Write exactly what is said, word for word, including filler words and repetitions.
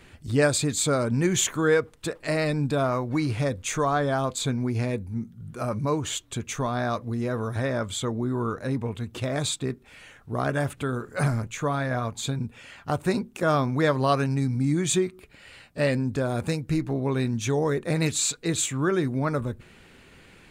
Yes, it's a new script, and uh, we had tryouts, and we had uh, most to try out we ever have, so we were able to cast it right after uh, tryouts. And I think um, we have a lot of new music, and uh, I think people will enjoy it. And it's it's really one of a